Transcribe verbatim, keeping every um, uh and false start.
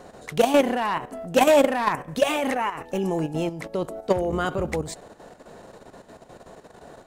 ¡Guerra! ¡Guerra! ¡Guerra! El movimiento toma proporciones